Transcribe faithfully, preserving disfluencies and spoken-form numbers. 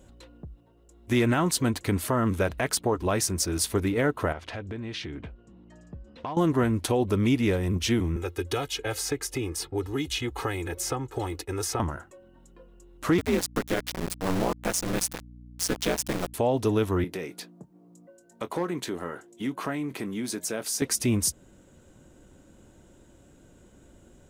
The announcement confirmed that export licenses for the aircraft had been issued. Ollongren told the media in June that the Dutch F sixteens would reach Ukraine at some point in the summer. Previous projections were more pessimistic, suggesting a fall delivery date. According to her, Ukraine can use its F sixteens